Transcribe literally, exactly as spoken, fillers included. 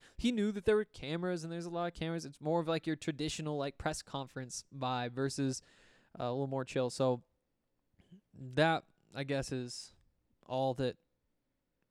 He knew that there were cameras, and there's a lot of cameras. It's more of like your traditional like press conference vibe versus uh, a little more chill. So that, I guess, is all that